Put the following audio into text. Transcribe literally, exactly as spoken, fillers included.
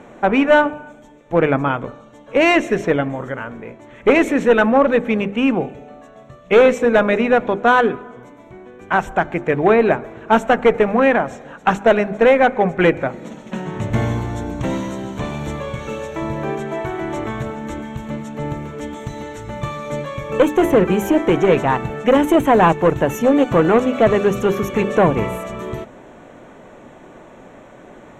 la vida por el amado. Ese es el amor grande. Ese es el amor definitivo. Esa es la medida total. Hasta que te duela, hasta que te mueras, hasta la entrega completa. Este servicio te llega gracias a la aportación económica de nuestros suscriptores.